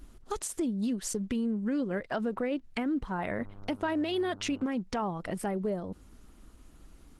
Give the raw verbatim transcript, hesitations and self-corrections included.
What's the use of being ruler of a great empire if I may not treat my dog as I will?